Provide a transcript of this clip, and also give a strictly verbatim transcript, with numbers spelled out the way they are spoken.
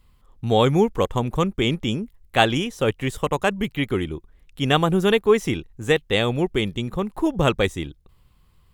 মই মোৰ প্ৰথমখন পেইণ্টিং কালি ছয়ত্ৰিছশ টকাত বিক্ৰী কৰিলোঁ। কিনা মানুহজনে কৈছিল যে তেওঁ মোৰ পেইণ্টিংখন খুব ভাল পাইছিল।